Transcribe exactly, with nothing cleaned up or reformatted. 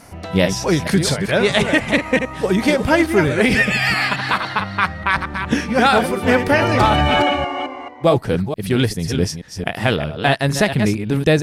Yes. Well, you could say that. Yeah. Well, you getting paid for it? You have to be a penny. Welcome, if you're listening to this. Uh, hello. Uh, and secondly, there's